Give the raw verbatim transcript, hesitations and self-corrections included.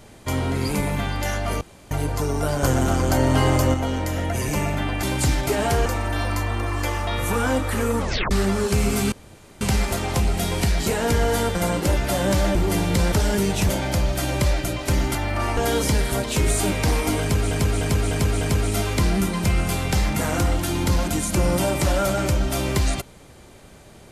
Вокруг земли я облетаю навстречу, а захвачу с собой. Нам будет здорово.